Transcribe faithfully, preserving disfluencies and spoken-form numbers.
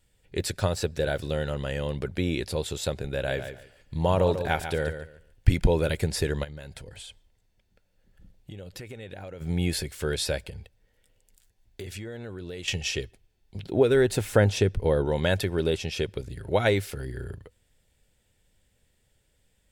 it's a concept that I've learned on my own, but B, it's also something that I've modeled, modeled after, after people that I consider my mentors. You know, taking it out of music for a second. If you're in a relationship, whether it's a friendship or a romantic relationship with your wife or your